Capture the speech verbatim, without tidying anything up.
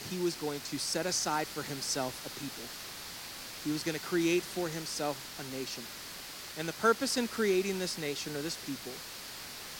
he was going to set aside for himself a people. He was going to create for himself a nation. And the purpose in creating this nation or this people